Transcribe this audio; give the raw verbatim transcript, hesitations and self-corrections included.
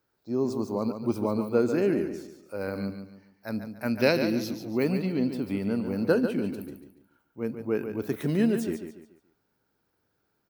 deals with one, with one of those areas. Um, and, and that is, when do you intervene and when don't you intervene when, when, with the community?